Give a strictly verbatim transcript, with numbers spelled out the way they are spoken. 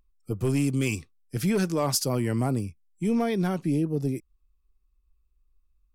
But believe me, if you had lost all your money, you might not be able to